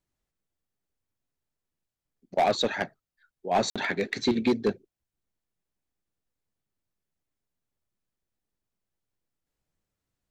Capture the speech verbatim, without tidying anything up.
وعصر حاجة، وعصر حاجات كتير جدا.